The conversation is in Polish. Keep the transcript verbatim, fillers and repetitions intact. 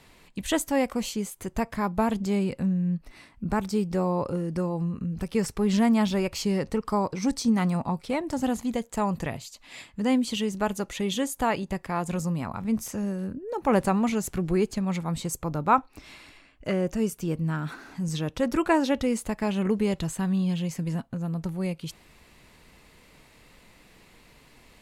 I przez to jakoś jest taka bardziej, bardziej do, do takiego spojrzenia, że jak się tylko rzuci na nią okiem, to zaraz widać całą treść. Wydaje mi się, że jest bardzo przejrzysta i taka zrozumiała, więc no polecam, może spróbujecie, może Wam się spodoba. To jest jedna z rzeczy. Druga z rzeczy jest taka, że lubię czasami, jeżeli sobie zanotowuję jakieś